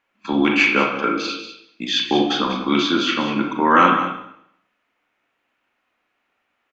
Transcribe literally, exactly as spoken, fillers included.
for witch doctors. He spoke some verses from the Quran.